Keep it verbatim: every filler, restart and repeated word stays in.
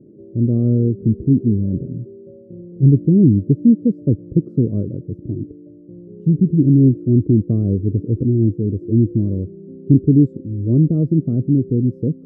and are completely random. And again, this is just like pixel art at this point. G P T Image one point five, which is OpenAI's latest image model, can produce one thousand five hundred thirty-six